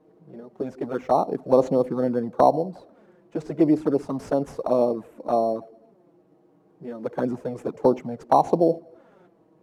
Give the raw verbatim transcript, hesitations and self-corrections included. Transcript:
you know, please give it a shot. If, let us know if you run into any problems, just to give you sort of some sense of, uh, you know, the kinds of things that Torch makes possible.